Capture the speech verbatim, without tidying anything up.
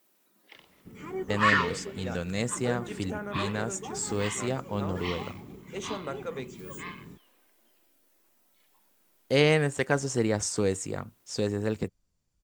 Tenemos Indonesia, Bir tane daha Filipinas, koyalım. Suecia o Tamam. Noruega. beş on dakika bekliyorsun. En este caso sería Suecia. Suecia es el que